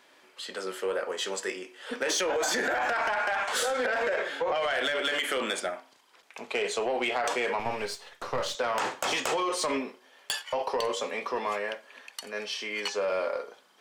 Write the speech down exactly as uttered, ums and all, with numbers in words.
She doesn't feel that way. She wants to eat. Let's show what she... Alright, let, let me film this now. Okay, so what we have here, my mom is crushed down. She's boiled some okra, some nkrumah, yeah? And then she's uh,